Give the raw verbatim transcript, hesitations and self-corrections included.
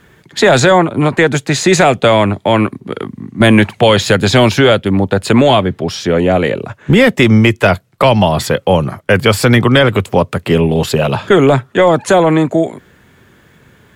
Siellä se on, no tietysti sisältö on, on mennyt pois sieltä ja se on syöty, mutta että se muovipussi on jäljellä. Mieti mitä kamaa se on, että jos se niin kuin neljäkymmentä vuotta killuu siellä. Kyllä, joo, että siellä on niin kuin